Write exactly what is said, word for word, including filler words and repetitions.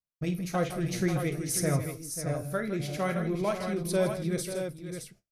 may even try to retrieve it itself. At the very least, China will likely observe the U S